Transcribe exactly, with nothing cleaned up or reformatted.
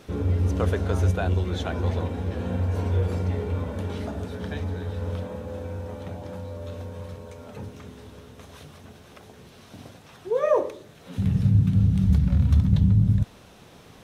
It's perfect because it's the end of the shank also.